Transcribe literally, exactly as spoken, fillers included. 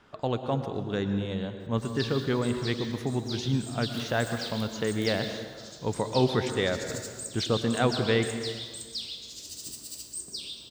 alle kanten op redeneren. Want het is ook heel ingewikkeld. Bijvoorbeeld, we zien uit die cijfers van het C B S over oversterfte. Dus dat in elke week